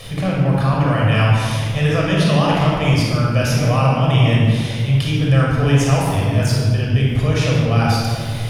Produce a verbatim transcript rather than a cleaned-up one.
becoming more common right now. And as I mentioned, a lot of companies are investing a lot of money in, in keeping their employees healthy. And that's been a big push over the last